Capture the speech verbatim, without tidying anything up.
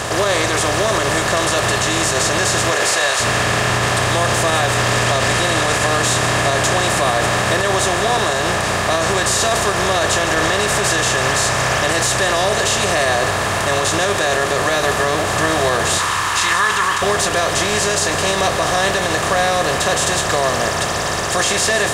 way, there's a woman who comes up to Jesus, and this is what it says. Mark five, uh, beginning with verse uh, twenty-five. And there was a woman uh, who had suffered much under many physicians, and had spent all that she had, and was no better, but rather grew, grew worse. She heard the reports about Jesus, and came up behind him in the crowd, and touched his garment. For she said, if